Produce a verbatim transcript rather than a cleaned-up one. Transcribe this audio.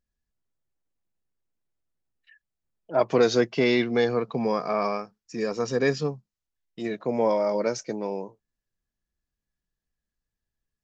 Ah, por eso hay que ir mejor como a, si vas a hacer eso, ir como a horas que no,